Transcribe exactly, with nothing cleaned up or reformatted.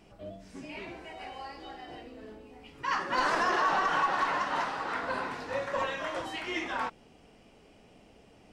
Siempre te voy con la terminología. ¡Le ponemos musiquita!